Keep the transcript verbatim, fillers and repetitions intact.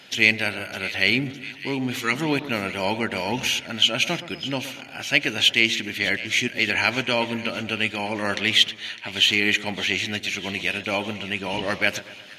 trained at a, at a time. We're going to be forever waiting on a dog or dogs, and it's, it's not good enough. I think at this stage, to be fair, we should either have a dog in, in Donegal, or at least have a serious conversation that you're going to get a dog in Donegal, or better